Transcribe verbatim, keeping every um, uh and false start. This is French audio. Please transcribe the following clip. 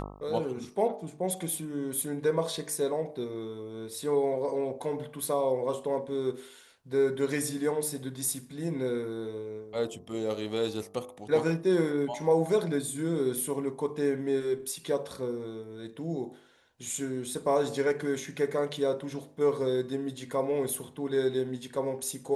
Bon, après, Euh, je pense, je pense que c'est c'est une démarche excellente. Euh, si on, on comble tout ça en rajoutant un peu de, de résilience et de discipline, euh, ouais, tu peux y arriver. J'espère que pour la toi. vérité, euh, tu m'as ouvert les yeux euh, sur le côté mes psychiatre euh, et tout. Je, je sais pas, je dirais que je suis quelqu'un qui a toujours peur euh, des médicaments et surtout les, les médicaments psycho.